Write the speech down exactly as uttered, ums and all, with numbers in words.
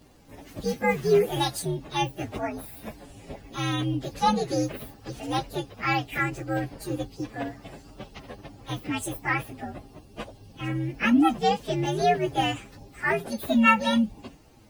pay-per-view election as the voice, and the candidates, if elected, are accountable to the people as much as possible. Um, I'm not very familiar with the politics in Ireland,